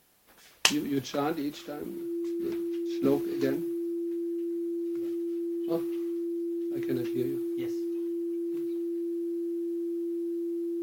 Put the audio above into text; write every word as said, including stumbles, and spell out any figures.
You, you chant each time the shlok again? Oh, I cannot hear you. Yes.